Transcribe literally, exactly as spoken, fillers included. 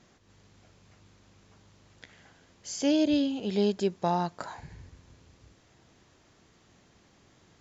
серии леди баг